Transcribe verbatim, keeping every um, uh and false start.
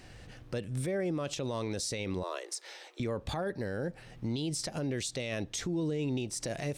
but very much along the same lines. Your partner needs to understand tooling, needs to